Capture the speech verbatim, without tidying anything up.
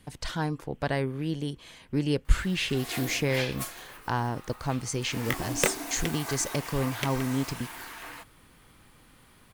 have time for, but I really, really appreciate you sharing uh, the conversation with us. Truly just echoing how we need to be